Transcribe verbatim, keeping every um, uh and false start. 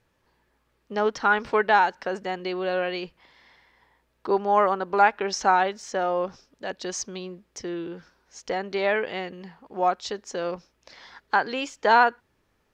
no time for that, because then they would already go more on the blacker side. So that just means to stand there and watch it. So at least that